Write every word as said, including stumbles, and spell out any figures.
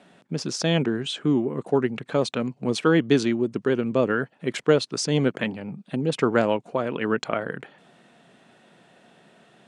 Missus Sanders, who, according to custom, was very busy with the bread and butter, expressed the same opinion, and Mister Rattle quietly retired.